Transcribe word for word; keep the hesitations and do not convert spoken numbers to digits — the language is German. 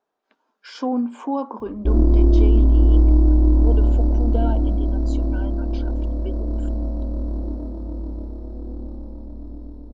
Schon vor Gründung der J-League wurde Fukuda in die Nationalmannschaft berufen.